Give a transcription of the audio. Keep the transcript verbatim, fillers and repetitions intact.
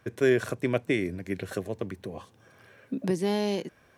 את חתימתי, נגיד, לחברות הביטוח. וזה